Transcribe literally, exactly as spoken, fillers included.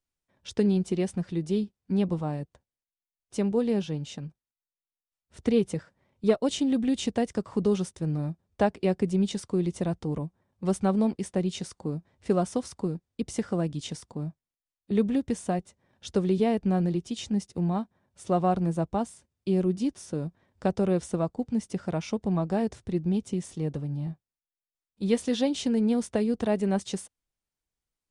что неинтересных людей не бывает. Тем более женщин. В-третьих, я очень люблю читать как художественную, так и академическую литературу, в основном историческую, философскую и психологическую. Люблю писать, что влияет на аналитичность ума, словарный запас и эрудицию, которые в совокупности хорошо помогают в предмете исследования. Если женщины не устают ради нас часами,